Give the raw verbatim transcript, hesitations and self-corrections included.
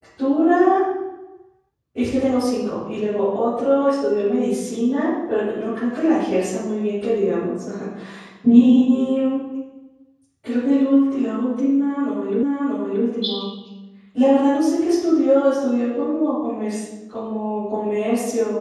Lectura, es que tengo cinco. Y luego otro estudió medicina, pero no creo que la ejerza muy bien, que digamos. Ajá. Y creo que el ulti- la última, no, el, último, no, el último. La verdad no sé qué estudió, estudió como, comer- como comercio